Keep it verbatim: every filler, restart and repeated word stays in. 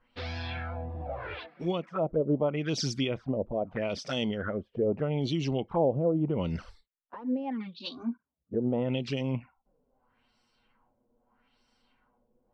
What's up, everybody? This is the S M L Podcast. I am your host, Joe. Joining as usual, Cole. How are you doing? I'm managing. You're managing?